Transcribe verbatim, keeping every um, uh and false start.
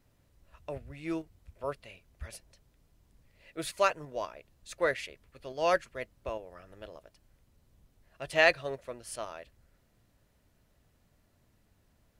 A real birthday present. It was flat and wide, square-shaped, with a large red bow around the middle of it. A tag hung from the side.